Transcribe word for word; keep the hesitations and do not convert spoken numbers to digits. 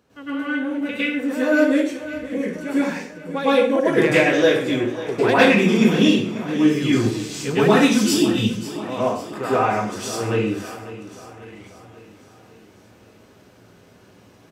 Why, no wonder Dad left you. Why did he leave me with you? And why did you keep me? Oh, God, I'm a slave.